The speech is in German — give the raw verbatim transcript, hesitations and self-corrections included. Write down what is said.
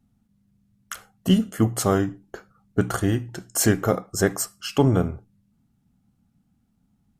Die Flugzeit beträgt circa sechs Stunden.